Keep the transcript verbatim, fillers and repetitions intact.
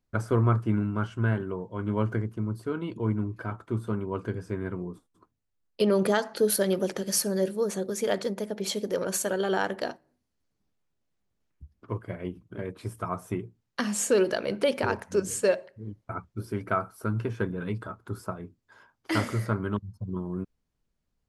Trasformarti in un marshmallow ogni volta che ti emozioni o in un cactus ogni volta che sei nervoso? In un cactus ogni volta che sono nervosa, così la gente capisce che devono stare alla larga. Ok, eh, ci sta, sì. Assolutamente i Oh, cactus. il cactus, il cactus, anche sceglierei il cactus, sai. Il cactus almeno sono